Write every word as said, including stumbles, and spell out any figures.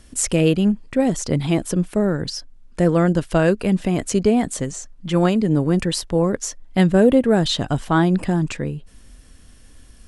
Skating, dressed in handsome furs. They learned the folk and fancy dances, joined in the winter sports, and voted Russia a fine country.